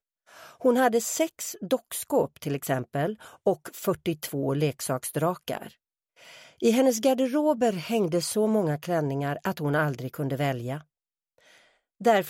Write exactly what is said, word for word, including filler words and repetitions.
Hon hade sex dockskåp till exempel och fyrtiotvå leksaksdrakar. I hennes garderober hängde så många klänningar att hon aldrig kunde välja. Därför